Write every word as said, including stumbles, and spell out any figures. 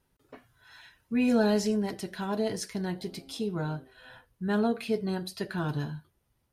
Realizing that Takada is connected to Kira, Mello kidnaps Takada.